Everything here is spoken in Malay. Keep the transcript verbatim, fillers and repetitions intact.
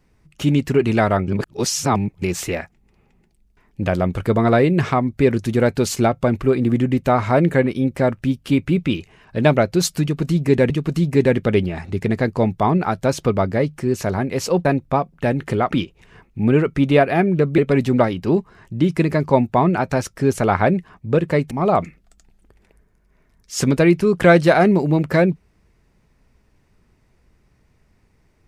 kini turut dilarang usam Malaysia. Dalam perkembangan lain, hampir tujuh ratus lapan puluh individu ditahan kerana ingkar P K P P. enam ratus tujuh puluh tiga dari tujuh puluh tiga daripadanya dikenakan kompaun atas pelbagai kesalahan S O P dan pub dan kelab. Menurut P D R M, lebih daripada jumlah itu dikenakan kompaun atas kesalahan berkaitan malam. Sementara itu, kerajaan mengumumkan